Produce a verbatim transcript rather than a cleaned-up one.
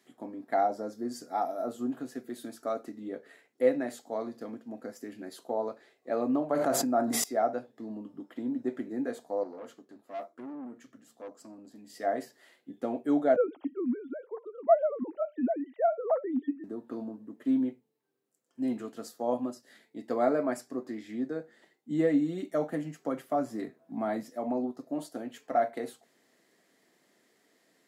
que come em casa. Às vezes, a, as únicas refeições que ela teria é na escola, então é muito bom que ela esteja na escola. Ela não vai estar sendo aliciada pelo mundo do crime, dependendo da escola, lógico, eu tenho que falar pelo meu tipo de escola, que são anos iniciais. Então, eu garanto que pelo menos na escola não vai, ela não está sendo aliciada lá dentro, entendeu? Pelo mundo do crime, nem de outras formas. Então, ela é mais protegida. E aí é o que a gente pode fazer, mas é uma luta constante para que a escola